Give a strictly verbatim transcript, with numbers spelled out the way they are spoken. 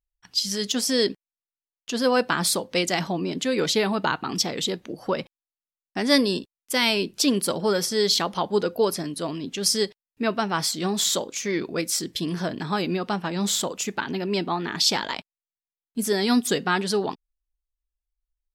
其实就是就是会把手背在后面，就有些人会把它绑起来，有些不会。反正你在竞走或者是小跑步的过程中，你就是没有办法使用手去维持平衡，然后也没有办法用手去把那个面包拿下来，你只能用嘴巴就是往